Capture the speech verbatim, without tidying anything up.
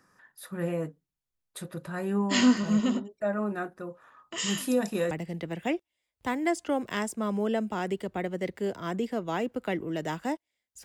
それ、ちょっと対応大変だろうなと、もうヒヤヒヤ。படுகின்றவர்கள் தண்டர்ஸ்ட்ரோம் asthma மூலம் பாதிக்கப்படுவதற்கு அதிக வாய்ப்புகள் உள்ளதாக